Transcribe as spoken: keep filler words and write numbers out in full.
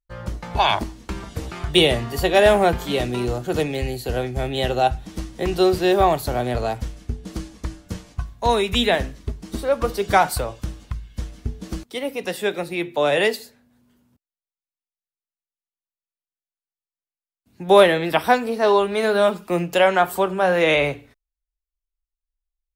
Ah, bien, te sacaremos aquí, amigo. Yo también hice la misma mierda. Entonces vamos a la mierda. Oye, Dylan, solo por si acaso, ¿quieres que te ayude a conseguir poderes? Bueno, mientras Hanky está durmiendo tenemos que encontrar una forma de